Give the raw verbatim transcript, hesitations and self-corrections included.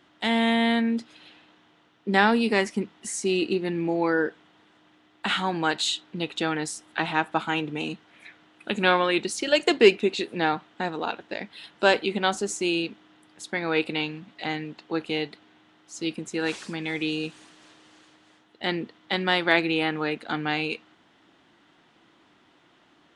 And now you guys can see even more how much Nick Jonas I have behind me. Like normally you just see like the big picture. No, I have a lot up there. But you can also see Spring Awakening and Wicked. So you can see like my nerdy and and my Raggedy Ann wig on my